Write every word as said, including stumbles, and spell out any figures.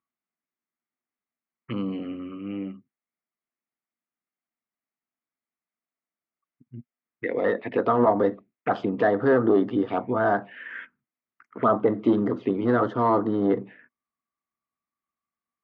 อืม อือ เดี๋ยวไว้อาจจะต้องลองไปตัดสินใจเพิ่มดูอีกทีครับว่า ความเป็นจริงกับสิ่งที่เราชอบนี่